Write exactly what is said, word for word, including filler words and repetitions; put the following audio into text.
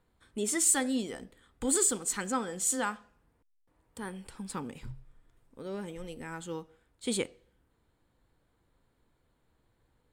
你是生意人，不是什么残障人士啊。但通常没有，我都会很用力跟他说谢谢。